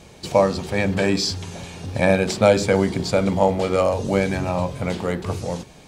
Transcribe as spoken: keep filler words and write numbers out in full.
as far as the fan base, and it's nice that we can send them home with a win and a, and a great performance.